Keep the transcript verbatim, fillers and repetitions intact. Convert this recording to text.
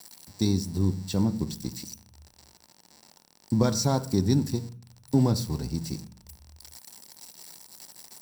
तेज धूप चमक उठती थी। बरसात के दिन थे, उमस हो रही थी।